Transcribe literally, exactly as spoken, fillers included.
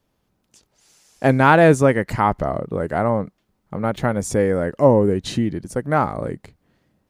And not as like a cop out. Like I don't, I'm not trying to say like, oh, they cheated. It's like, nah, like